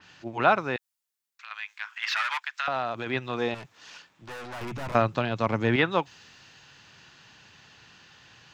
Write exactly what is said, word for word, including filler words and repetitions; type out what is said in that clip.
popular de flamenca. Y sabemos que está bebiendo de, de la guitarra de Antonio Torres, bebiendo